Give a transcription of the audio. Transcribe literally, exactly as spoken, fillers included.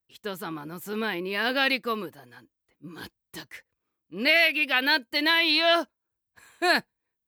人様の住まいに上がり込むだなんて、まったく礼儀がなってないよ。